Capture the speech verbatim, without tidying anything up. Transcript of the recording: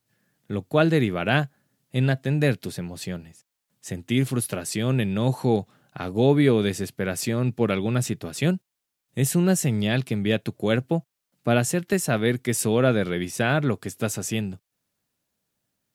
lo cual derivará en atender tus emociones. Sentir frustración, enojo, agobio o desesperación por alguna situación es una señal que envía tu cuerpo para hacerte saber que es hora de revisar lo que estás haciendo.